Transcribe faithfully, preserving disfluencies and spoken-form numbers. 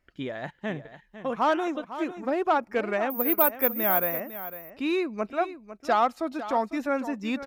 किया है। हाँ नहीं वही बात कर रहे हैं, वही बात करने आ रहे हैं कि मतलब चार सौ जो चौंतीस रन से जीत